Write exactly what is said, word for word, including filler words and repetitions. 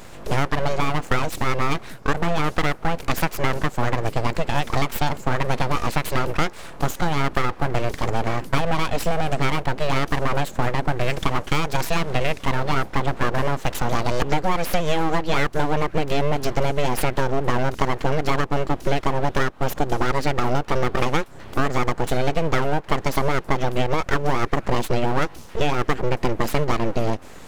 यहाँ पर मिल जाएगा फाइल्स नाम है और भाई यहाँ पर आपको एक एस एक्स नाम का फोल्डर दिखेगा, ठीक है, एक अलग से फोल्डर दिखेगा एस एक्स नाम का, उसको यहाँ पर आपको डिलीट कर देना है। भाई मेरा इसलिए नहीं दिखा रहा क्योंकि यहाँ पर मैंने इस फोल्डर को डिलीट कर रखा है, जैसे आप डिलीट करोगे आपका जो प्रॉब्लम है वो फिक्स हो जाएगा। देखो यार इससे ये होगा कि आप लोगों ने अपने गेम में जितने भी एसेट है वो डाउनलोड कर रखे होंगे, जब आप उनको प्ले करोगे तो आपको उसको दोबारा से डाउनलोड करना पड़ेगा और ज़्यादा कुछ नहीं, लेकिन डाउनलोड करते समय आपका जो गेम है अब वो यहाँ पर क्रैश नहीं होगा, ये यहाँ पर हंड्रेड टेन परसेंट गारंटी है।